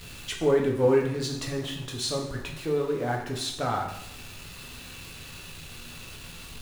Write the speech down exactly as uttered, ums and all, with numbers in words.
Each boy devoted his attention to some particularly active spot.